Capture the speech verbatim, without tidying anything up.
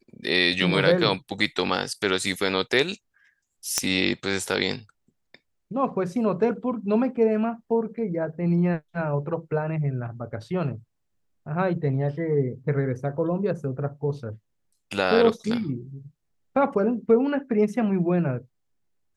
Eh, yo me Un hubiera quedado hotel. un poquito más, pero si fue en hotel, sí, pues está bien. No, fue sin hotel, por, no me quedé más porque ya tenía otros planes en las vacaciones. Ajá, y tenía que, que regresar a Colombia a hacer otras cosas. Pero Claro, claro. sí, o sea, fue, fue una experiencia muy buena.